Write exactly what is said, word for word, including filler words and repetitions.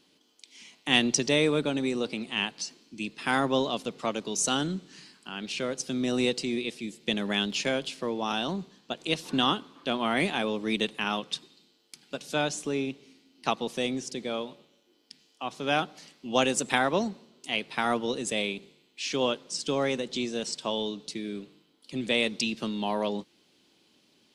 And today we're going to be looking at the parable of the prodigal son. I'm sure it's familiar to you if you've been around church for a while, but if not, don't worry, I will read it out. But firstly, a couple things to go off about. What is a parable? A parable is a short story that Jesus told to convey a deeper moral